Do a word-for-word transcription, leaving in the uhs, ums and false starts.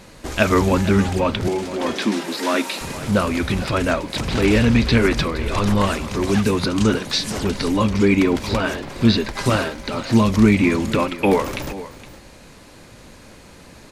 Ever wondered what World War Two was like? Now you can find out. Play Enemy Territory online for Windows and Linux with the Lug Radio clan. Visit clan dot lug radio dot org.